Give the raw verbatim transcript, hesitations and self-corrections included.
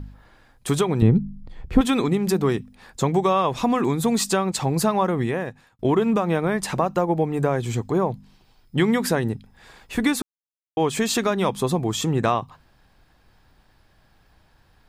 조정우님, 표준 운임제 도입. 정부가 화물 운송시장 정상화를 위해 옳은 방향을 잡았다고 봅니다 해주셨고요. 육육사이님, 휴게소 쉴 시간이 없어서 못 쉽니다.